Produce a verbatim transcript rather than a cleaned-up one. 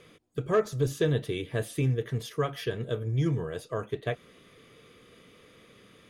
The park's vicinity has seen the construction of numerous architectural